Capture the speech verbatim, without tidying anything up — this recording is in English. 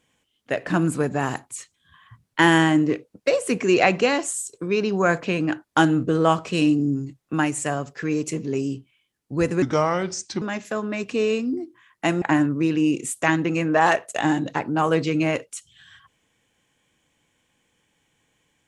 that comes with that. And basically, I guess, really working on blocking myself creatively with regards to my filmmaking and, and really standing in that and acknowledging it.